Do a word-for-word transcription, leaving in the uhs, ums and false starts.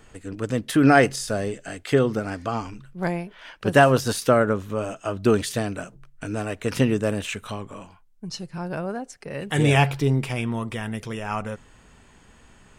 Like within two nights, I, I killed and I bombed. Right. But That's... that was the start of uh, of doing stand-up. And then I continued that in Chicago. In Chicago, oh, that's good. And yeah. the acting came organically out of